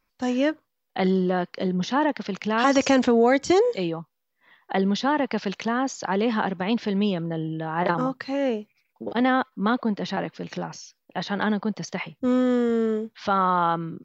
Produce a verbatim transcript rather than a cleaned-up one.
طيب المشاركة في الكلاس هذا كان في وورتن؟ أيوه المشاركة في الكلاس عليها أربعين بالمية من العلامة. أوكي. وأنا ما كنت أشارك في الكلاس عشان أنا كنت أستحي. مم. ف